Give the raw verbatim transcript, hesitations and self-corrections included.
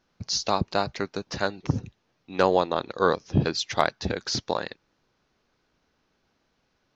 What stopped after the tenth, no one on Earth has tried to explain.